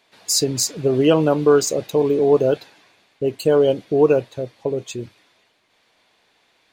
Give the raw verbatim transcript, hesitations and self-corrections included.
Since the real numbers are totally ordered, they carry an ordered topology.